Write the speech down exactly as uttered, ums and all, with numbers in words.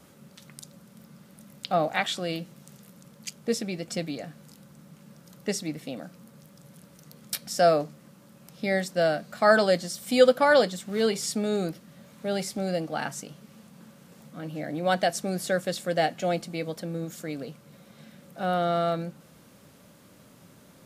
Oh, actually, this would be the tibia. This would be the femur. So here's the cartilage. Just feel the cartilage. It's really smooth, really smooth and glassy on here. And you want that smooth surface for that joint to be able to move freely. Um,